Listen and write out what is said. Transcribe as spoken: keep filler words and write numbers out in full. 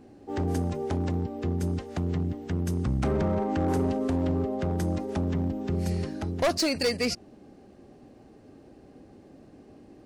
ocho y treinta y